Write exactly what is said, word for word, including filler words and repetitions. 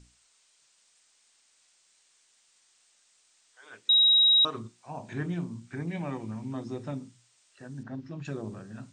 Evet. Ama premium premium arabalar. Onlar zaten kendini kanıtlamış arabalar ya.